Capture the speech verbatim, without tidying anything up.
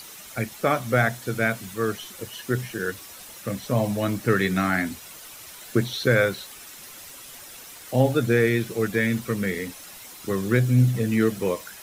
I thought back to that verse of scripture from Psalm one thirty-nine, which says, all the days ordained for me were written in your book